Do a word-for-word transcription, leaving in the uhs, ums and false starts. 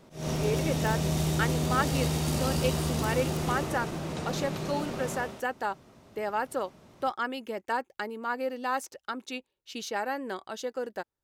भेट घेतात आनी मागीर थंय एक सुमार एक पांचाक अशे कौल प्रसाद जाता देवाचो तो आमी घेतात आनी मागीर लास्ट आमची शिशारान्न अशें करता